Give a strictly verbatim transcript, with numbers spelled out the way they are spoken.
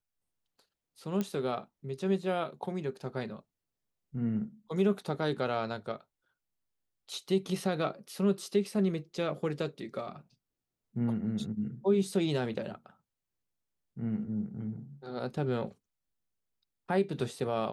その人がめちゃめちゃコミュ力高いの。うん。コミュ力高いから、なんか、知的さが、その知的さにめっちゃ惚れたっていうか、うんうんうん。こういう人いいな、みたいな。うんうんうん。だから多分、タイプとしては